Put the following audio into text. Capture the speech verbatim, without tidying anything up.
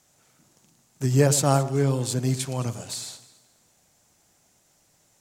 the yes, I wills in each one of us.